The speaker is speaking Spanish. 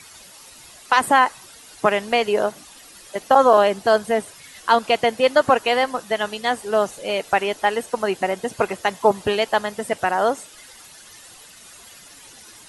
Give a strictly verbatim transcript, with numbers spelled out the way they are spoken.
pasa por en medio de todo. Entonces, aunque te entiendo por qué de, denominas los eh, parietales como diferentes, porque están completamente separados,